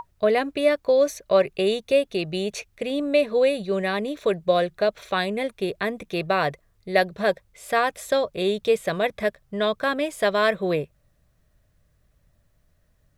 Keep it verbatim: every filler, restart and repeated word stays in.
Olympiacos और AEK के बीच cream में हुए यूनानी फ़ुटबॉल कप फ़ाइनल के अंत के बाद, लगभग सात सौ एईके समर्थक नौका में सवार हुए।